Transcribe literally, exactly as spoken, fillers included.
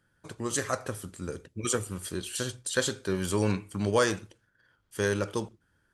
التكنولوجيا حتى في التكنولوجيا في في شاشة شاشة التلفزيون، في الموبايل، في اللابتوب.